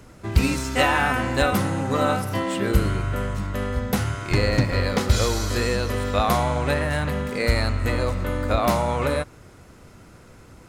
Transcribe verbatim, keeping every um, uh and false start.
East I know what's the truth. Yeah, roses are falling, I can't help but calling.